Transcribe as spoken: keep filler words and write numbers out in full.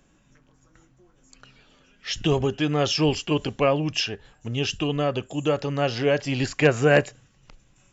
Чтобы ты нашел что то получше, мне что надо куда-то нажать или сказать?